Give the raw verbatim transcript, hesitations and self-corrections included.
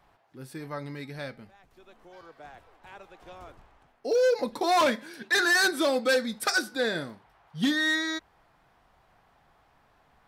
Let's see if I can make it happen. Back to the quarterback, out of the gun. Ooh, McCoy in the end zone, baby. Touchdown. Yeah.